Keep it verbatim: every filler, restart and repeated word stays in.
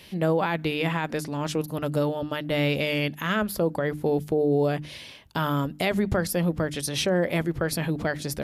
no idea how this launch was going to go on Monday. And I'm so grateful for um, every person who purchased a shirt, every person who purchased a